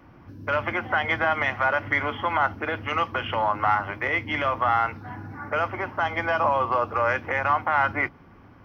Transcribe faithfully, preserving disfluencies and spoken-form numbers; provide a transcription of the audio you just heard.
ترافیک سنگی در محور فیروزکوه مسیر جنوب به شمال محدوده گیلاوند. ترافیک سنگین در آزادراه تهران پردیس.